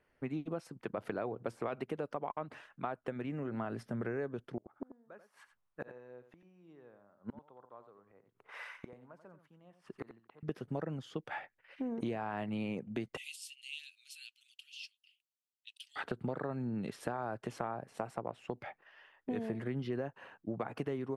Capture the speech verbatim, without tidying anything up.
دي بس بتبقى في الاول، بس بعد كده طبعا مع التمرين ومع الاستمراريه بتروح. مم. بس آه، في آه، نقطه برضه عايز اقولها لك. يعني مثلا في ناس اللي بتحب تتمرن الصبح، مم. يعني بتحس ان هي مثلا قبل ما تروح الشغل تروح تتمرن الساعه تسعة الساعه سبعة الصبح، آه، في مم. الرينج ده، وبعد كده يروح